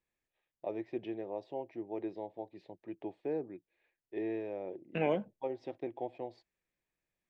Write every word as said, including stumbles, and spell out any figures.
Avec cette génération, tu vois des enfants qui sont plutôt faibles et euh, ils Ouais. n'ont pas une certaine confiance.